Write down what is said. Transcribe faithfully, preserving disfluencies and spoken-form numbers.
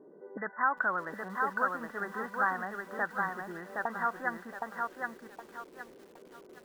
The PAL Coalition is working to reduce violence, substance abuse, and help young people and help young people and help young people.